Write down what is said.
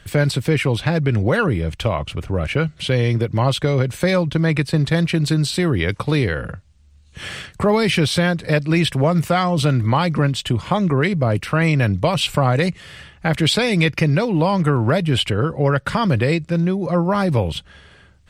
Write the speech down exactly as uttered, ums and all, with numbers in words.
Defense officials had been wary of talks with Russia, saying that Moscow had failed to make its intentions in Syria clear. Croatia sent at least one thousand migrants to Hungary by train and bus Friday after saying it can no longer register or accommodate the new arrivals.